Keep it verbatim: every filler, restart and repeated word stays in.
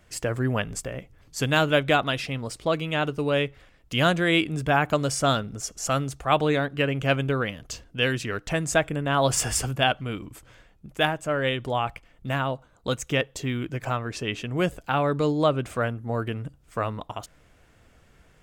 every Wednesday. So now that I've got my shameless plugging out of the way, DeAndre Ayton's back on the Suns. Suns probably aren't getting Kevin Durant. There's your ten-second analysis of that move. That's our A block. Now, let's get to the conversation with our beloved friend Morgan from Austin.